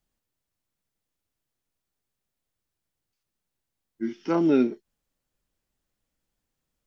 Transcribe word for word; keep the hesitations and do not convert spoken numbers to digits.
일단은